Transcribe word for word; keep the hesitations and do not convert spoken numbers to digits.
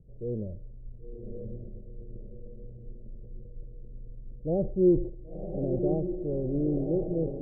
Amen. Last week in our gospel, we witnessed